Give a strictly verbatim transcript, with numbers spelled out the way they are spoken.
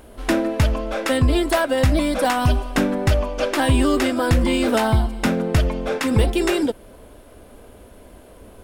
Benita, Benita, can you be my diva? You making me know.